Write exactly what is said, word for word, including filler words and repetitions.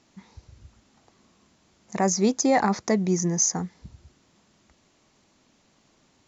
развитие автобизнеса